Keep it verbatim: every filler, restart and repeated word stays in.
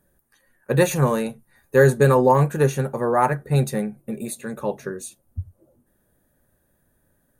Additionally, there has been a long tradition of erotic painting in Eastern cultures.